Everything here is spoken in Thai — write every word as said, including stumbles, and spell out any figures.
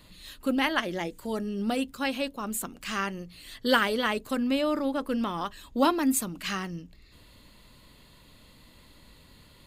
คุณแม่หลายๆคนไม่ค่อยให้ความสำคัญหลายๆคนไม่รู้กับคุณหมอว่ามันสำคัญ